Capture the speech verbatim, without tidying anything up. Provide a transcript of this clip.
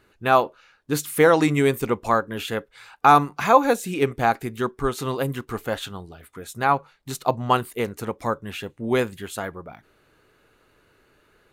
Now, just fairly new into the partnership, um, how has he impacted your personal and your professional life, Chris? Now, just a month into the partnership with your cyberback.